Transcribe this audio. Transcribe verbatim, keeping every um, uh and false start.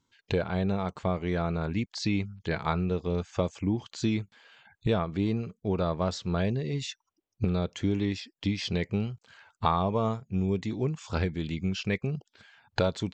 Der eine Aquarianer liebt sie, der andere verflucht sie. Ja, wen oder was meine ich? Natürlich die Schnecken, aber nur die unfreiwilligen Schnecken. Dazu